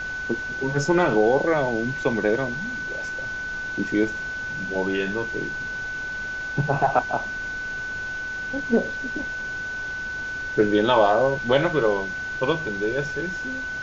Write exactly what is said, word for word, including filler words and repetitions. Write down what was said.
Pues te pones una gorra o un sombrero, ¿no? Y ya está. Y sigues moviéndote. Pues bien lavado. Bueno, pero solo tendrías eso.